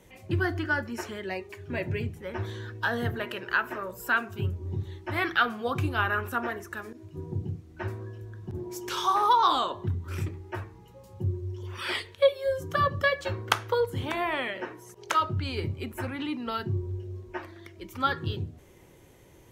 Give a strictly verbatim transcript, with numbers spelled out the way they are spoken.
If I take out this hair, like my braids, then I'll have like an afro or something. Then I'm walking around, someone is coming. Stop! Can you stop touching people's hair? Stop it. It's really not, it's not it.